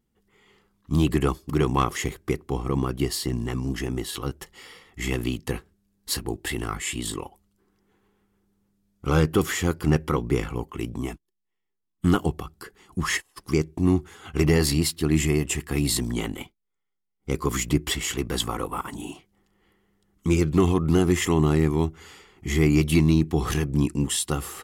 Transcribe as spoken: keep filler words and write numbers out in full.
Nikdo, kdo má všech pět pohromadě, si nemůže myslet, že vítr sebou přináší zlo. Léto však neproběhlo klidně. Naopak, už v květnu lidé zjistili, že je čekají změny. Jako vždy přišli bez varování. Jednoho dne vyšlo najevo, že jediný pohřební ústav